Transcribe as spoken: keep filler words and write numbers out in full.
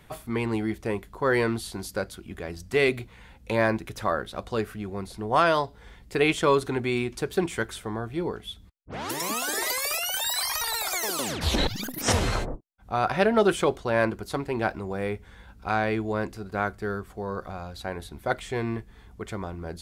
mainly reef tank aquariums, since that's what you guys dig, and guitars. I'll play for you once in a while. Today's show is going to be tips and tricks from our viewers. Uh, I had another show planned, but something got in the way. I went to the doctor for uh, sinus infection, which I'm on meds